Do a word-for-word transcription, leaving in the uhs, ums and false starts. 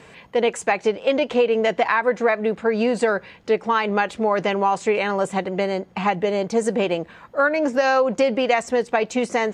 than expected, indicating that the average revenue per user declined much more than Wall Street analysts had been had been anticipating. Earnings, though, did beat estimates by two cents.